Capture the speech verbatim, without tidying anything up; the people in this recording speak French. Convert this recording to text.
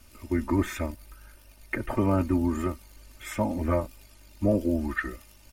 Rue Gossin, quatre-vingt-douze, cent vingt Montrouge